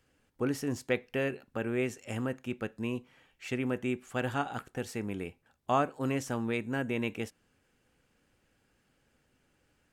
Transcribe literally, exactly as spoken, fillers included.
police inspector Parvez Ahmad की पत्नी श्रीमती फरहा अख्तर से मिले और उन्हें संवेदना देने के